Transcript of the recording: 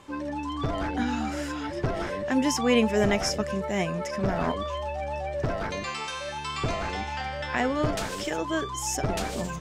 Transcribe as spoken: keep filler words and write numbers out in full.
Oh, I'm just waiting for the next fucking thing to come out. I will kill the so oh